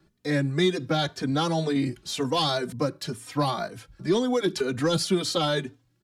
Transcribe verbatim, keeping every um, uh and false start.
and made it back to not only survive, but to thrive. The only way to, to address suicide